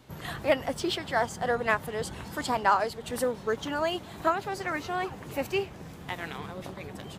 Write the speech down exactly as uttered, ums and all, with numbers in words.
I got a t-shirt dress at Urban Outfitters for ten dollars, which was originally, how much was it originally? fifty? I don't know, I wasn't paying attention.